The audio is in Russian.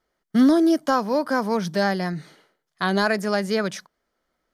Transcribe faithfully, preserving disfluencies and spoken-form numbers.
Но не того, кого ждали. Она родила девочку.